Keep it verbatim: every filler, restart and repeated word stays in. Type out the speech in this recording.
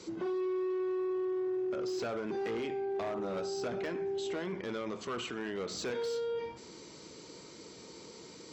uh, seven, eight on the second string, and then on the first string, you're going to go six,